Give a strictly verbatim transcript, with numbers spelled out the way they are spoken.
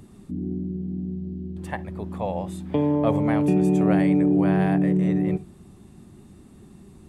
Technical course over mountainous terrain where it, in